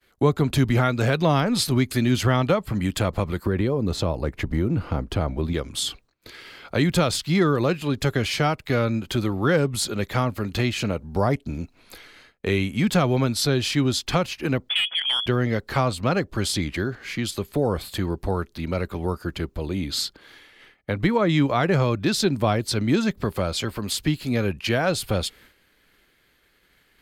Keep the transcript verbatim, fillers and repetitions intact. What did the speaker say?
Welcome to Behind the Headlines, the weekly news roundup from Utah Public Radio and the Salt Lake Tribune. I'm Tom Williams. A Utah skier allegedly took a shotgun to the ribs in a confrontation at Brighton. A Utah woman says she was touched in a during a cosmetic procedure. She's the fourth to report the medical worker to police. And B Y U Idaho disinvites a music professor from speaking at a jazz festival.